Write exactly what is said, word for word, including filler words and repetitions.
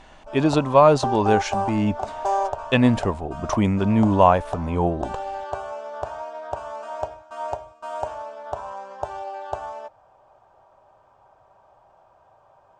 It is advisable there should be an interval between the new life and the old.